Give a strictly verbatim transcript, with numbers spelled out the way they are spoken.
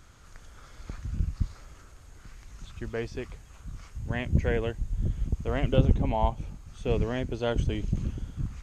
Just your basic ramp trailer. The ramp doesn't come off, so the ramp is actually